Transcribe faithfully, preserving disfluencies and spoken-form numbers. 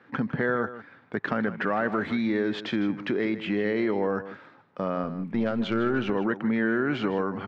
compare the kind of driver he is to, to A J or um, the Unzers or Rick Mears or